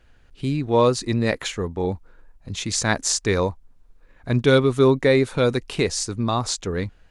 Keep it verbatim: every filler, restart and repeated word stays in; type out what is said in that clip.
He was inexorable, and she sat still, and d'Urberville gave her the kiss of mastery.